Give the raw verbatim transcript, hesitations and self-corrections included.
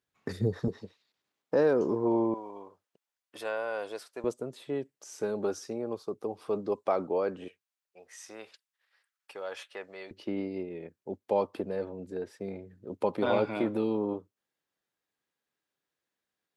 É, o já já escutei bastante samba, assim, eu não sou tão fã do pagode em si, que eu acho que é meio que o pop, né, vamos dizer assim, o pop rock Aham. do